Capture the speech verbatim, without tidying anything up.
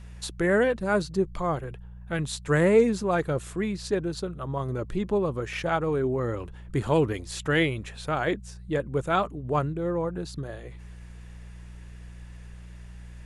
Spirit has departed, and strays like a free citizen among the people of a shadowy world, beholding strange sights, yet without wonder or dismay.